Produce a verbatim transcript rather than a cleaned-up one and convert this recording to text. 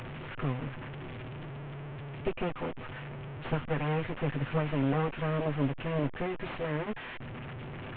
komen. Ik keek op, zag de regen tegen de glas- en loodramen van de kleine keuken slaan